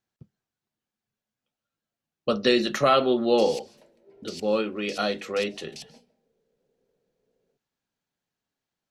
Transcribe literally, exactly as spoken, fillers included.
"But there is a tribal war," the boy reiterated.